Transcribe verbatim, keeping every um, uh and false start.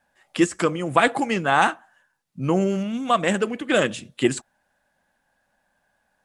que esse caminho vai culminar numa merda muito grande. Que eles